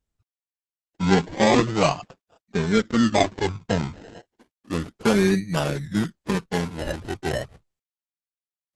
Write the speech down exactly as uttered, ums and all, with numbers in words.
The paragraph is written by the pen, is played by Luke Purple Labrador.